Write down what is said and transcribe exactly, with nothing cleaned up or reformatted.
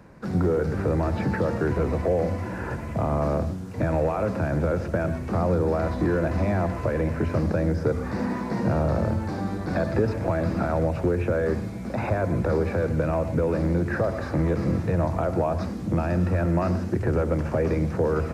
good for the Muncie truckers as a whole. Uh, and a lot of times I've spent probably the last year and a half fighting for some things that uh, at this point I almost wish I hadn't. I wish I had been out building new trucks and getting, you know, I've lost nine, ten months because I've been fighting for